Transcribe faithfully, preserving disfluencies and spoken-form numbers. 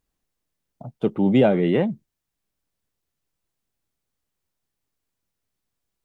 अब तो टू भी आ गई है।